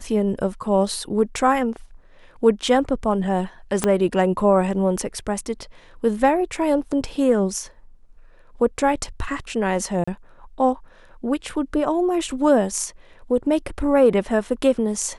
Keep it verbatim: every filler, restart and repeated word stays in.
Baratheon, of course, would triumph, would jump upon her, as Lady Glencora had once expressed it, with very triumphant heels, would try to patronize her, or, which would be almost worse, would make a parade of her forgiveness,